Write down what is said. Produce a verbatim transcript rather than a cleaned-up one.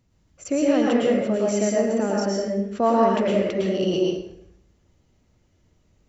three hundred forty-seven thousand four hundred twenty-eight